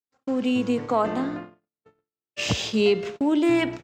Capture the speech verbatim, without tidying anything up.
ফুরির কণা সে ভুলে